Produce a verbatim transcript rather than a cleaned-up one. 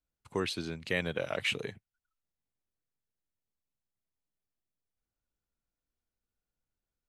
course, is in Canada, actually.